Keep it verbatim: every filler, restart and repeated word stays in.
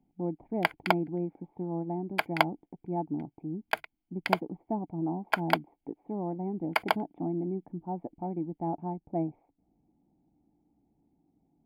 Lord Thrift made way for Sir Orlando Drought at the Admiralty, because it was felt on all sides that Sir Orlando could not join the new composite party without high place.